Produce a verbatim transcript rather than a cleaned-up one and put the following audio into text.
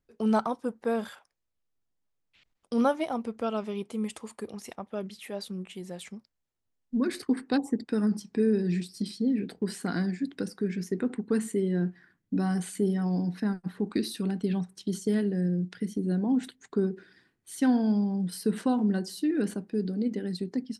On a un peu peur. On avait un peu peur, la vérité, mais je trouve qu'on s'est un peu habitué à son utilisation. Moi, je trouve pas cette peur un petit peu euh, justifiée. Je trouve ça injuste parce que je sais pas pourquoi c'est, euh, ben, c'est, on fait un focus sur l'intelligence artificielle euh, précisément. Je trouve que si on se forme là-dessus, euh, ça peut donner des résultats qui